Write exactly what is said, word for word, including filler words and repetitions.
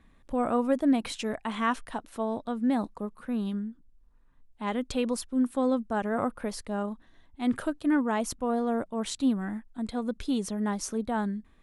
Pour over the mixture a half cupful of milk or cream. Add a tablespoonful of butter or Crisco and cook in a rice boiler or steamer until the peas are nicely done.